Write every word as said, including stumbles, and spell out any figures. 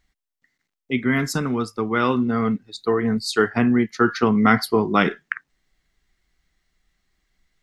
A grandson was the well-known historian Sir Henry Churchill Maxwell Lyte.